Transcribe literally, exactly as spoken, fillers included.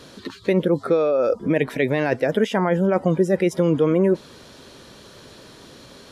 pentru că merg frecvent la teatru și am ajuns la concluzia că este un domeniu